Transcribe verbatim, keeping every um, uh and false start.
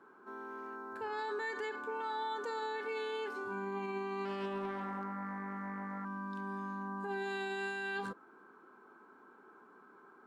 comme des plants d'olivier.